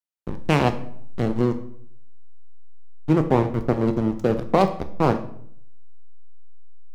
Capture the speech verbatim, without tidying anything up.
path and use uniform for some reason instead across the front.